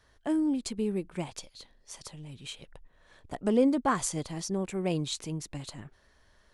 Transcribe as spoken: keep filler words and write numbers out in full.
"Only to be regretted," said her ladyship, "that Belinda Bassett has not arranged things better.